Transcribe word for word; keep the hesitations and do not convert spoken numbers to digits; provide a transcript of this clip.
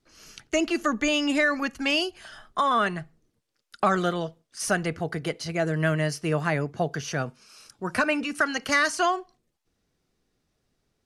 Thank you for being here with me on our little Sunday polka get-together known as the Ohio Polka Show. We're coming to you from the castle.